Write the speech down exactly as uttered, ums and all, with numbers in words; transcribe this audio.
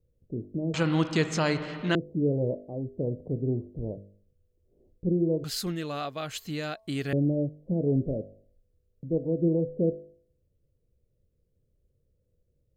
snažan utjecaj na cijelo australsko društvo. Prilog Sunila Avaštija i Rene Sarumpet. Dogodilo se